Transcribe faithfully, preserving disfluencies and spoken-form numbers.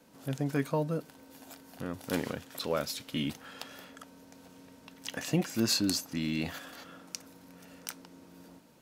I think they called it. Well, anyway, it's elasticy. I think this is the